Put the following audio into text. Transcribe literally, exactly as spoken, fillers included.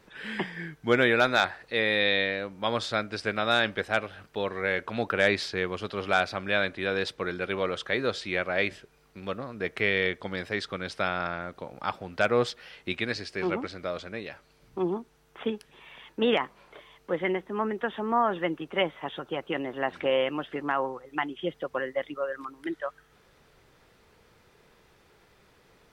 Bueno, Yolanda, eh, vamos antes de nada a empezar por eh, cómo creáis eh, vosotros la Asamblea de Entidades por el Derribo de los Caídos y a raíz, bueno, de qué comenzáis con esta, con, a juntaros y quiénes estáis uh-huh. representados en ella. Uh-huh. Sí, mira, pues en este momento somos veintitrés asociaciones las que hemos firmado el manifiesto por el derribo del monumento.